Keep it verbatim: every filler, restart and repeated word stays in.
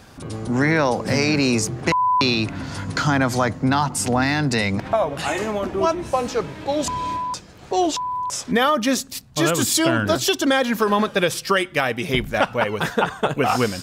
Real eighties b kind of like Knots Landing. Oh, I didn't want to. What bunch of bullshit. Bullshit. Now just just well, assume. Stern. Let's just imagine for a moment that a straight guy behaved that way with with women.